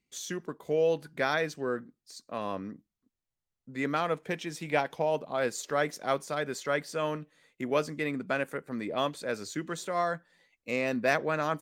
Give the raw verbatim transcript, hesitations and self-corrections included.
super cold. Guys were um, the amount of pitches he got called as strikes outside the strike zone. He wasn't getting the benefit from the umps as a superstar, and that went on